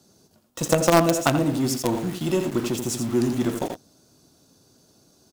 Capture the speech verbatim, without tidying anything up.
To stencil on this, I'm going to use Overheated, which is this really beautiful